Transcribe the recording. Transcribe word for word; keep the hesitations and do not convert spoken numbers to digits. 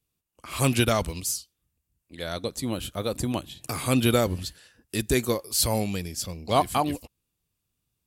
one hundred albums. Yeah, I got too much. I got too much. one hundred albums. If they got so many songs. Well, if, I'm, if,